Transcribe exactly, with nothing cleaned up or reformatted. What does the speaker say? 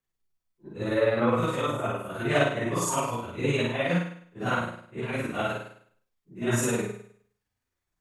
آه، لو قلت خيارات فعلا فخليها يعني، بص حاول تفكر ايه هي الحاجه بتاعتك، ايه الحاجات بتاعتك، دي اسئله كده.